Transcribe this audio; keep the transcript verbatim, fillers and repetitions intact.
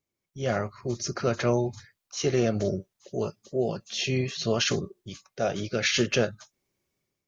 伊尔库茨克州切列姆过区所属的一个市镇。